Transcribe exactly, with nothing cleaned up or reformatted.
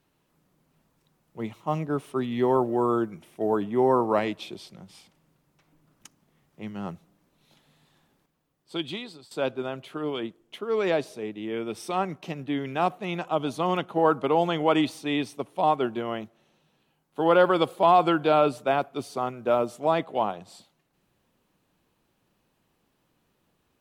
We hunger for your word, for your righteousness. Amen. So Jesus said to them, Truly, truly I say to you, the Son can do nothing of his own accord, but only what he sees the Father doing. For whatever the Father does, that the Son does likewise.